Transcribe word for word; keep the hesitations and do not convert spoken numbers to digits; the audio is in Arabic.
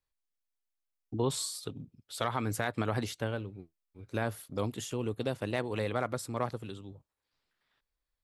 بص، بصراحة من ساعة ما الواحد اشتغل و- واتلهى في دوامة الشغل وكده، فاللعب قليل، بلعب بس مرة واحدة في الأسبوع.